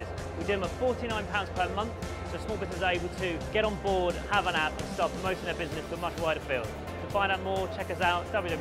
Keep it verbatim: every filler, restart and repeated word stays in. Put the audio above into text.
We do them at forty-nine pounds per month, so small businesses are able to get on board, have an app and start promoting their business to a much wider field. To find out more, check us out, w w w